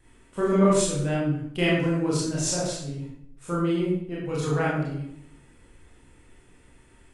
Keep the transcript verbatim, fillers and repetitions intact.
For the most of them, gambling was a necessity. For me, it was a remedy.